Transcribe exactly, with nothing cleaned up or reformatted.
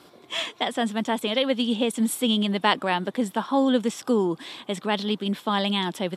That sounds fantastic. I don't know whether you hear some singing in the background because the whole of the school has gradually been filing out over